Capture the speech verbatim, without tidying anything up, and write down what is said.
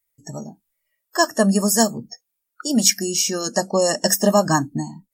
Как там его зовут? Имечко еще такое экстравагантное.